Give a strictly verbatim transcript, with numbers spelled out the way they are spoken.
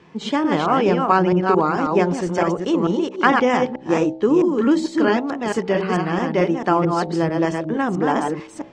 Chanel yang paling tua yang sejauh ini ada, yaitu Blues Creme sederhana dari tahun seribu sembilan ratus enam belas